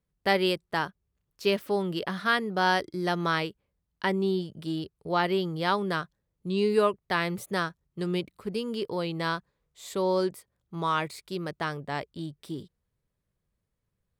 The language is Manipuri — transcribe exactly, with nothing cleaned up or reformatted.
ꯇꯔꯦꯠꯇ ꯆꯦꯐꯣꯡꯒꯤ ꯑꯍꯥꯟꯕ ꯂꯃꯥꯏ ꯑꯅꯤꯒꯤ ꯋꯥꯔꯦꯡ ꯌꯥꯎꯅ ꯅ꯭ꯌꯨ ꯌꯣꯔꯛ ꯇꯥꯏꯝꯁꯅ ꯅꯨꯃꯤꯠ ꯈꯨꯗꯤꯡꯒꯤ ꯑꯣꯏꯅ ꯁꯣꯜꯖ ꯃꯥꯔꯆꯀꯤ ꯃꯇꯥꯡꯗ ꯏꯈꯤ꯫